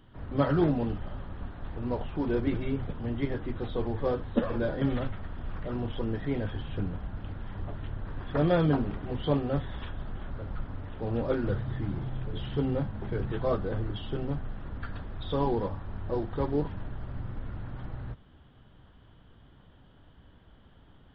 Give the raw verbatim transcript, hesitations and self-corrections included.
معلوم المقصود به من جهة تصرفات الأئمة المصنفين في السنة، فما من مصنف ومؤلف في السنة في اعتقاد أهل السنة صغر أو كبر